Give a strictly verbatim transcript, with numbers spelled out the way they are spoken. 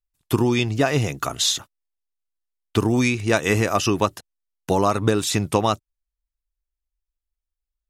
Truin ja Ehen kanssa. Trui ja Ehe asuivat Polarbelsin Tomat